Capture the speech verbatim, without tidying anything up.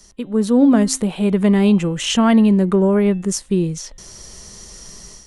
It was almost the head of an angel shining in the glory of the spheres.